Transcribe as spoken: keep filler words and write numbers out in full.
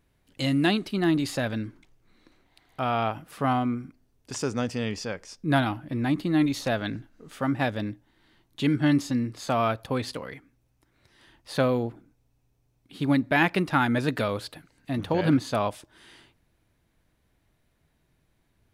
In nineteen ninety-seven, uh, from... This says nineteen eighty-six. No, no. In nineteen ninety-seven, from heaven, Jim Henson saw Toy Story. So he went back in time as a ghost and told okay. himself,